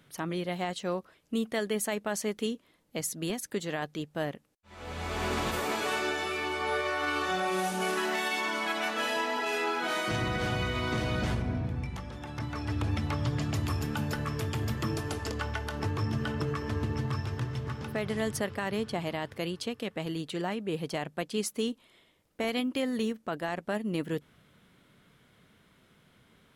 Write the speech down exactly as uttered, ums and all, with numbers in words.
સાંભળી રહ્યા છો નીતલ દેસાઈ પાસેથી એસબીએસ ગુજરાતી પર. ફેડરલ સરકારે જાહેરાત કરી છે કે પહેલી જુલાઈ બે હજાર પચીસથી પેરેન્ટલ લીવ પગાર પર નિવૃત્ત